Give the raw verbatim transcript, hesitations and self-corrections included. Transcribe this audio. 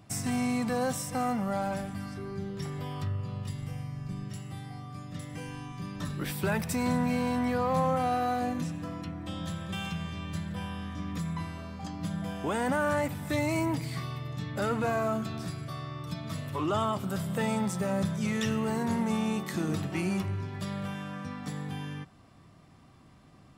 See the sunrise reflecting in your eyes. When I think about all of the things that you and me could be,